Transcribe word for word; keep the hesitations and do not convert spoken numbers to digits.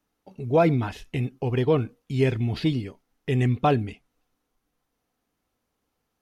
Guaymas en Obregón y Hermosillo en Empalme.